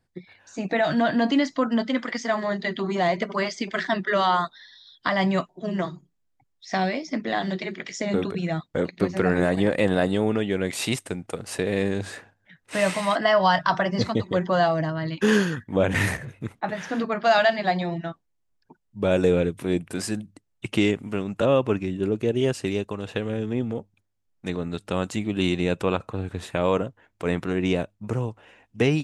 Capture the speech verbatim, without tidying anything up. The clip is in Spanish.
Sí, pero no, no tienes por, no tiene por qué ser a un momento de tu vida, ¿eh? Te puedes ir, por ejemplo, a, al año uno, ¿sabes? En plan, no tiene por qué ser en Pe- tu pe- vida, pe- que pe- puede ser Pero en el también año, fuera. en el año uno yo no existo, entonces, Pero como, da igual, apareces con tu cuerpo de ahora, ¿vale? vale, Apareces con tu cuerpo de ahora en el año uno. vale, vale, pues entonces es que me preguntaba porque yo lo que haría sería conocerme a mí mismo de cuando estaba chico y le diría todas las cosas que sé ahora. Por ejemplo, le diría, bro, ve